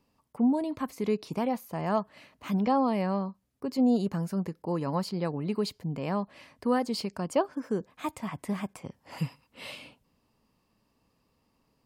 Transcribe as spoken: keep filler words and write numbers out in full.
굿모닝 팝스를 기다렸어요. 반가워요. 꾸준히 이 방송 듣고 영어 실력 올리고 싶은데요. 도와주실 거죠? 흐흐. 하트 하트 하트.